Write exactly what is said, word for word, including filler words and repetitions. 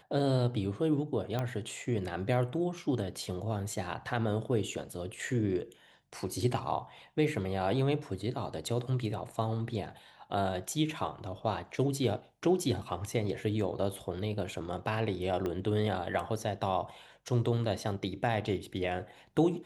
呃，比如说，如果要是去南边儿，多数的情况下，他们会选择去普吉岛。为什么呀？因为普吉岛的交通比较方便。呃，机场的话，洲际洲际航线也是有的，从那个什么巴黎呀、伦敦呀，然后再到中东的像迪拜这边，都